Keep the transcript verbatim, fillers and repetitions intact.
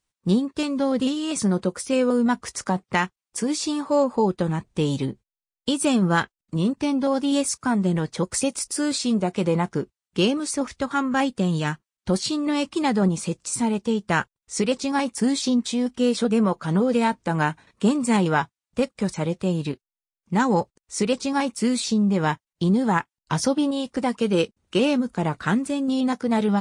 任天堂 ディーエス の特性をうまく使った通信方法となっている。以前は任天堂 ディーエス 間での直接通信だけでなく、ゲームソフト販売店や都心の駅などに設置されていたすれ違い通信中継所でも可能であったが、現在は撤去されている。なお、すれ違い通信では、犬は遊びに行くだけでゲームから完全にいなくなるわ